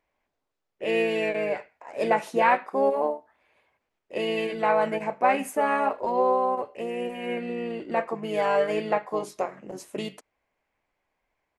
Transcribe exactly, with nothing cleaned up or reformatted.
eh, Eh, el el ajiaco, ajiaco, eh, eh, la la bandeja bandeja paisa paisa o o el- el- la la comida de comida de la la costa, costa. los fritos.